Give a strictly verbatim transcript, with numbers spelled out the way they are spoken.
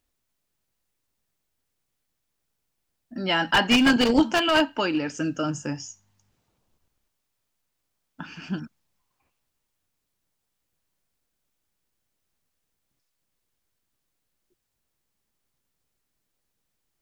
Ya, ¿a ti no te gustan los spoilers entonces?